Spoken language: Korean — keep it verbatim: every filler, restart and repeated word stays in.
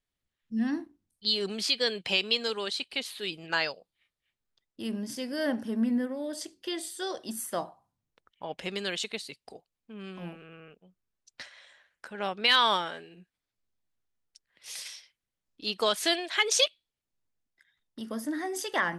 응? 이 음식은 배민으로 시킬 수 있나요? 이 음식은 배민으로 시킬 수 있어. 어, 배민으로 시킬 수 있고. 어. 음, 그러면 이것은 한식? 이것은 한식이 아니야.